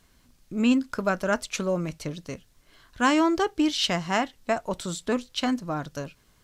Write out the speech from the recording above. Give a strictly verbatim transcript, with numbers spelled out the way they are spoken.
min kvadrat kilometrdir. Rayonda bir şəhər və otuz dörd kənd vardır.